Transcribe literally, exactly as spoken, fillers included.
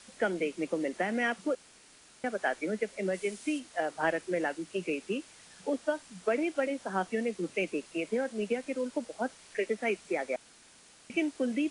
कम देखने को मिलता है। मैं आपको क्या बताती हूँ, जब इमरजेंसी भारत में लागू की गई थी उस वक्त बड़े बड़े सहाफियों ने घुटने टेक किए थे और मीडिया के रोल को बहुत क्रिटिसाइज किया गया, लेकिन कुलदीप